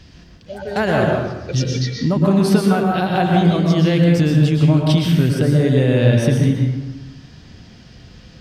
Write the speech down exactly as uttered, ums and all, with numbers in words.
Alors, donc nous sommes à, à Albi en direct du Grand Kiff, ça y est, c'est le